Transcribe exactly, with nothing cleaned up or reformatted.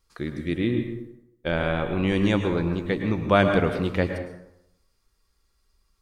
двери. У нее не было никаких, ну, бамперов никаких.